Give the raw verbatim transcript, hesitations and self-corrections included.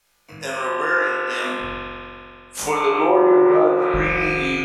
and revering them, for the Lord your God